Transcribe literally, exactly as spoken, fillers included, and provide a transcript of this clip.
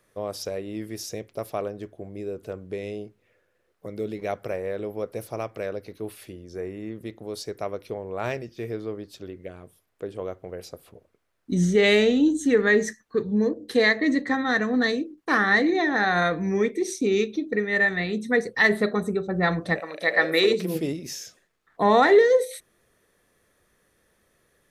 Nossa, a Ive sempre tá falando de comida também. Quando eu ligar pra ela, eu vou até falar pra ela o que que eu fiz. Aí vi que você tava aqui online e te resolvi te ligar pra jogar a conversa fora. Gente, mas co- moqueca de camarão na Itália. Muito chique, primeiramente. Mas ah, você conseguiu fazer a moqueca moqueca É, foi eu que mesmo? fiz. Olha,